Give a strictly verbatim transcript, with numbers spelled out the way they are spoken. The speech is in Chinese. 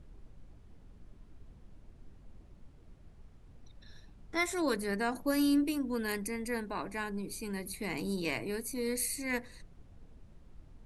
但是我觉得婚姻并不能真正保障女性的权益耶，尤其是